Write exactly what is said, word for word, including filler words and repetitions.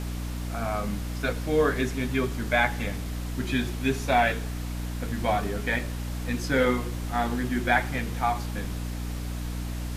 Um, step four is going to deal with your backhand, which is this side of your body, okay? And so uh, we're going to do a backhand topspin.